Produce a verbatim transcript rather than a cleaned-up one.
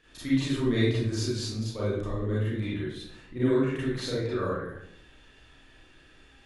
Speeches were made to the citizens by the parliamentary leaders in order to excite their ardor.